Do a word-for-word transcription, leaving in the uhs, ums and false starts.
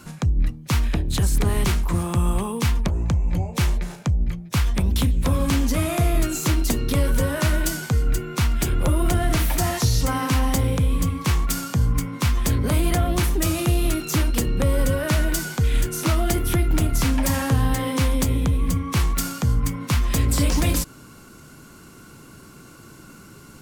Just let it grow and keep on dancing together over the flashlight. Lay down with me to get better. Slowly trick me tonight. Take me